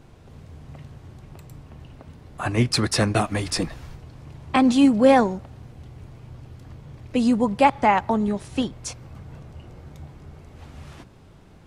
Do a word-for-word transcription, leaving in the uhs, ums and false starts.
I need to attend that meeting. And you will. But you will get there on your feet.